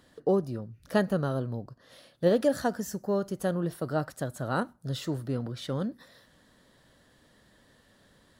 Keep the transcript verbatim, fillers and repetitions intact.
עוד יום, כאן תמר אלמוג. לרגל חג הסוכות יצאנו לפגרה קצרצרה, נשוב ביום ראשון.